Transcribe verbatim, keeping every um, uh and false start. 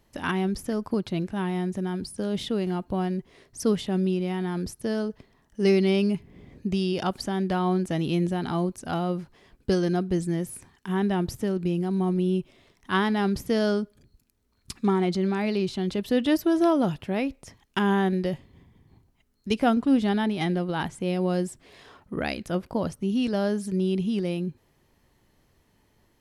I am still coaching clients and I'm still showing up on social media and I'm still learning the ups and downs and the ins and outs of building a business, and I'm still being a mommy, and I'm still managing my relationship. So it just was a lot, right? And the conclusion at the end of last year was, right, of course, the healers need healing.